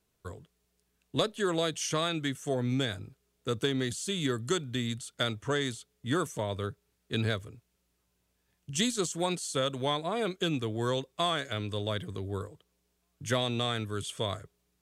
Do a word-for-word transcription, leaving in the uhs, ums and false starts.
world. Let your light shine before men, that they may see your good deeds and praise your Father in heaven. Jesus once said, while I am in the world, I am the light of the world. John nine, verse five.